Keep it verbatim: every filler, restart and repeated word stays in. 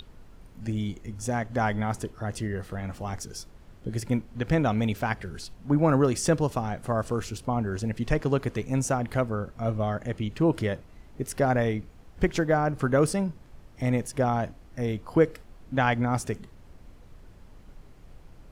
the exact diagnostic criteria for anaphylaxis, because it can depend on many factors. We want to really simplify it for our first responders. And if you take a look at the inside cover of our Epi Toolkit, it's got a picture guide for dosing, and it's got a quick diagnostic